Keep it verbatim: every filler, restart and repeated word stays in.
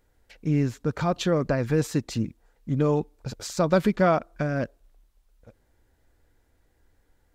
is the culture of diversity. You know, South Africa uh,